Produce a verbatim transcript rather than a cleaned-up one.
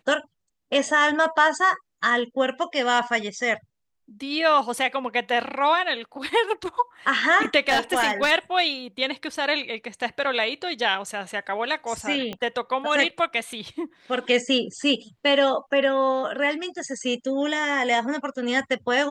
doctor, esa alma pasa al cuerpo que va a fallecer. Dios, o sea, como que te roban el cuerpo Ajá, y te tal quedaste sin cual. cuerpo y tienes que usar el, el que está esperoladito y ya, o sea, se acabó la cosa. Sí, Te tocó o sea, morir porque sí. porque sí, sí, pero, pero realmente, o sea, si tú la, le das una oportunidad, te puede